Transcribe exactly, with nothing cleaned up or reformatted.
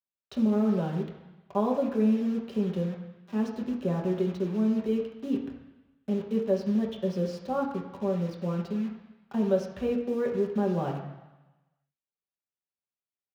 Tomorrow night, all the grain in the kingdom has to be gathered into one big heap, and if as much as a stalk of corn is wanting, I must pay for it with my life."